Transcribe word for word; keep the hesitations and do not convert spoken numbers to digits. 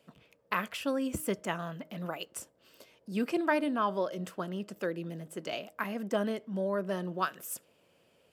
Actually sit down and write. You can write a novel in twenty to thirty minutes a day. I have done it more than once.